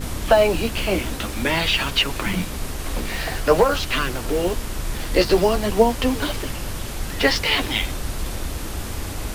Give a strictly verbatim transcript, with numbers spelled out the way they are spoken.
thing he can to mash out your brain. The worst kind of bull is the one that won't do nothing. Just stand there.